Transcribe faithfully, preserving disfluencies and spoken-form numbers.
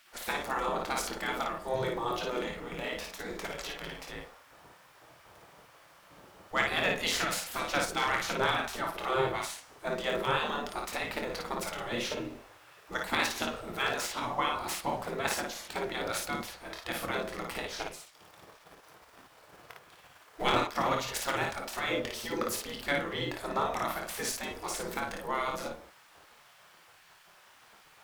parameters together only marginally relate to intelligibility. When added issues such as directionality of drivers and the environment are taken into consideration, the question then is how well a spoken message can be understood at different locations. One approach is to let a trained human speaker read a number of existing or synthetic words